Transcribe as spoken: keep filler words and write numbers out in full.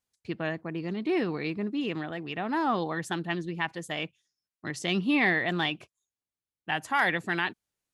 people are like, what are you going to do? Where are you going to be? And we're like, we don't know. Or sometimes we have to say, we're staying here. And like, that's hard if we're not